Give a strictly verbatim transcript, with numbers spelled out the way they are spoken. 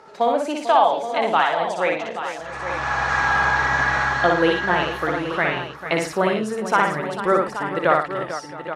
Diplomacy stalls and violence rages. A late night for Ukraine as flames and sirens broke through the darkness.